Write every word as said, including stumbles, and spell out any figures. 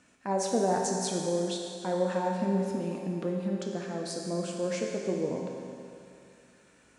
As for that, said Sir Bors, I will have him with me, and bring him to the house of most worship of the world.